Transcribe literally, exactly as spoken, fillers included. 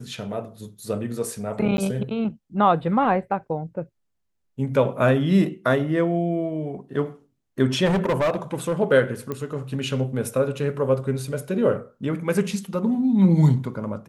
de chamada dos, dos amigos assinar para você? Sim, não, demais da conta. Então, aí, aí eu, eu, eu tinha reprovado com o professor Roberto, esse professor que, eu- que me chamou para o mestrado, eu tinha reprovado com ele no semestre anterior. E eu, mas eu tinha estudado muito aquela matéria.